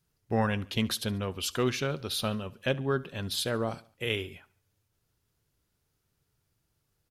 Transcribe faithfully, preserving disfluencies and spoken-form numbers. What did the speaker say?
Born in Kingston, Nova Scotia, the son of Edward and Sarah A.